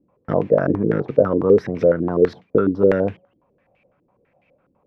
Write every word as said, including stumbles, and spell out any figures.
Oh god, who knows what the hell those things are now. Those, those uh,